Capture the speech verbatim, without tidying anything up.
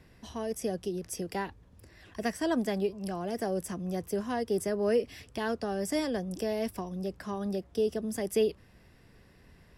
開始有結業潮㗎。特首林鄭月娥呢就尋日召開記者會，交代新一輪嘅防疫抗疫基金細節。